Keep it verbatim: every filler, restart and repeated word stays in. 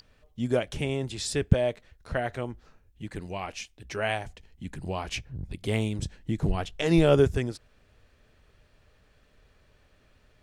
You got cans. You sit back, crack them. You can watch the draft. You can watch the games. You can watch any other thing.